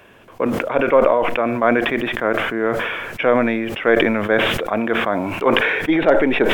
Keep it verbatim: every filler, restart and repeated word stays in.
und hatte dort auch dann meine Tätigkeit für Germany Trade Invest angefangen. Und wie gesagt, bin ich jetzt